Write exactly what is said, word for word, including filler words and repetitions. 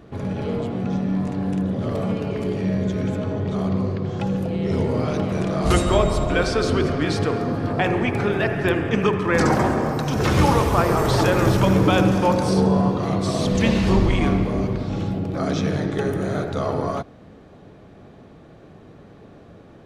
The gods bless us with wisdom, and we collect them in the prayer hall to purify ourselves from bad thoughts. Spin the wheel.